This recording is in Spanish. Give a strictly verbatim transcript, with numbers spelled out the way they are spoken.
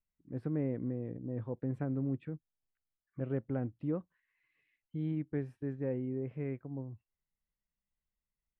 Eso me, me, me dejó pensando mucho, me replanteó y pues desde ahí dejé como